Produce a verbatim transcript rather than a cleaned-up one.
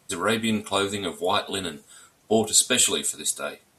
Arabian clothing of white linen, bought especially for this day.